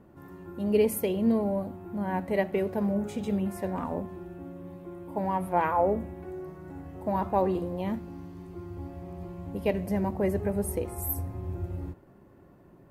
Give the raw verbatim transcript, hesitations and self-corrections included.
Ingressei no, na terapeuta multidimensional com a Val, com a Paulinha, e quero dizer uma coisa pra vocês.